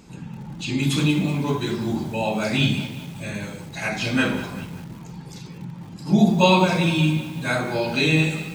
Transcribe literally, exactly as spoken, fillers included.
که میتونیم اون رو به روح باوری ترجمه بکنیم. روح باوری در واقع